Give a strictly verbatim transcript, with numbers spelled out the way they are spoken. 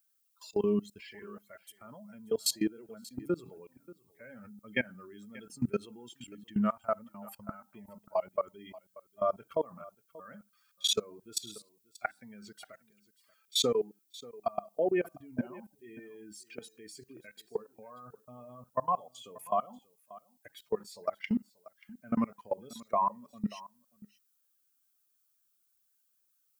close the shader effects panel, and you'll see that it went invisible again. Okay, and again, the reason that it's invisible is because we do not have an alpha map being applied by the uh, the color map. All right, so this is acting as expected. So, so uh, all we have to do now is just basically export our uh, our model. So file, export a selection, and I'm going to call this D O M underscore.